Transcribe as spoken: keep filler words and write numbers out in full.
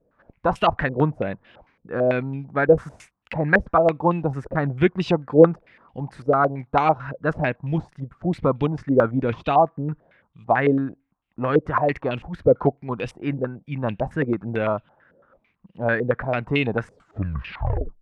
Das darf kein Grund sein. Ähm, weil das ist kein messbarer Grund, das ist kein wirklicher Grund, um zu sagen, da, deshalb muss die Fußball-Bundesliga wieder starten, weil Leute halt gern Fußball gucken und es ihnen dann, ihnen dann besser geht in der, äh, in der Quarantäne. Das